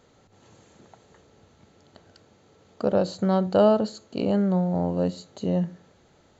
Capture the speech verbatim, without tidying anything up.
краснодарские новости